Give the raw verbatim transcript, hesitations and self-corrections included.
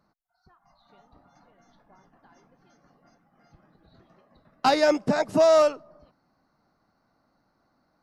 I am thankful